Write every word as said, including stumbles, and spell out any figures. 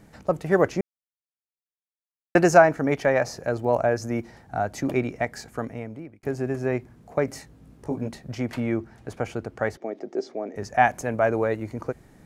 I'd love to hear what you the design from H I S as well as the uh, two eighty X from A M D, because it is a quite potent G P U, especially at the price point that this one is at. And by the way, you can click